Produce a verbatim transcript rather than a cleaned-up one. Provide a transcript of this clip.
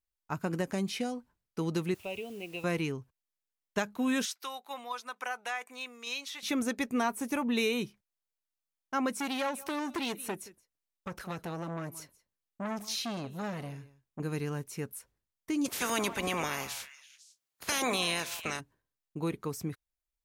А когда кончал, то удовлетворенный говорил: «Такую штуку можно продать не меньше, чем за пятнадцать рублей». «А материал стоил тридцать», — подхватывала мать. «Молчи, Варя», — говорил отец. «Ты ничего не понимаешь». «Конечно», — горько усмехнулся.